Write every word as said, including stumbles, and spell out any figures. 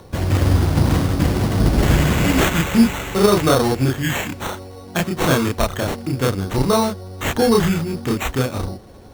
Разнородных вещиц. Официальный подкаст интернет-журнала школа жизни точка ру.